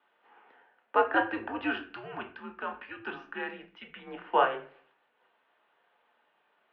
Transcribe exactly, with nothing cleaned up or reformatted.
Пока ты будешь думать, твой компьютер сгорит, тебе не фай.